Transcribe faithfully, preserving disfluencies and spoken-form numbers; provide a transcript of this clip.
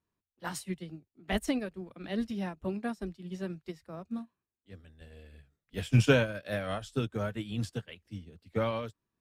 Lars Hytting, hvad tænker du om alle de her punkter, som de ligesom disker op med? Jamen, øh, jeg synes, at Ørsted gør det eneste rigtige, og de gør også